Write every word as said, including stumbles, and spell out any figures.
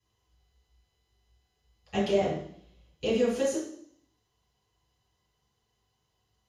Again, if your physical